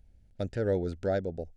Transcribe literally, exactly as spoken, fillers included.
Montero was bribable.